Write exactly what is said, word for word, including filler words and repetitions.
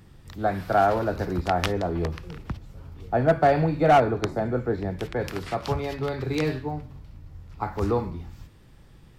la entrada o el aterrizaje del avión. A mí me parece muy grave lo que está haciendo el presidente Petro. Está poniendo en riesgo a Colombia.